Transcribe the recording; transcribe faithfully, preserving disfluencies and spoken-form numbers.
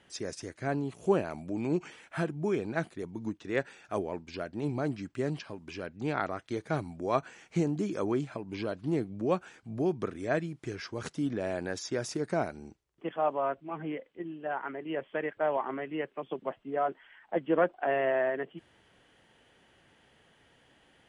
سیاسیەکانی خۆیان بوون و هەر بۆیە ناکرێ بگوترێ ئەو هەڵبژاردنەی مانگی پێنج هەڵبژاردننی عراقیەکان بووە، هێندەی ئەوەی هەڵبژاردنێک بووە بۆ بڕیاری پێشوەختی لایەنە سیاسیەکان. انتخابات ما هي إلا عملية سرقة وعملية نصب واحتيال أجرت نتيجة